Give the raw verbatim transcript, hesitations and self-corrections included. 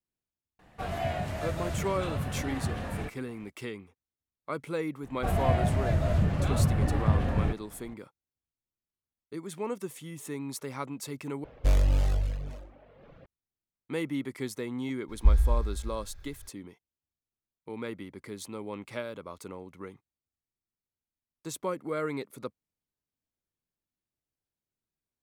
At my trial for treason for killing the king, I played with my father's ring, twisting it around my middle finger. It was one of the few things they hadn't taken away. Maybe because they knew it was my father's last gift to me. Or maybe because no one cared about an old ring. Despite wearing it for the